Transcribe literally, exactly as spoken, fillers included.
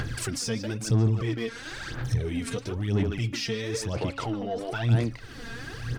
different segments a little bit. You know, you've got the really big shares like your Commonwealth Bank.